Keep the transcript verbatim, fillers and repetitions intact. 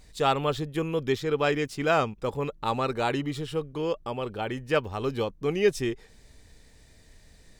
চার মাসের জন্য দেশের বাইরে ছিলাম তখন আমার গাড়ি বিশেষজ্ঞ আমার গাড়ির যা ভালো যত্ন নিয়েছে!